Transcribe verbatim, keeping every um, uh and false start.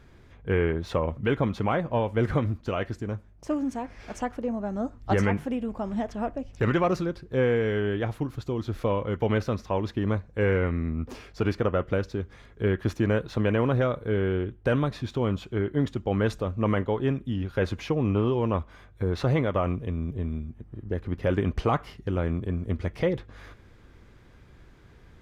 Øh, så velkommen til mig, og velkommen til dig, Christina. Tusind tak, og tak fordi jeg må være med. Og jamen, tak fordi du er kommet her til Holbæk. Jamen det var da så lidt. Øh, jeg har fuld forståelse for øh, borgmesterens travle schema, øh, så det skal der være plads til. Øh, Christina, som jeg nævner her, øh, Danmarks historiens øh, yngste borgmester. Når man går ind i receptionen nedenunder, øh, så hænger der en, en, en, hvad kan vi kalde det, en plak eller en, en, en plakat,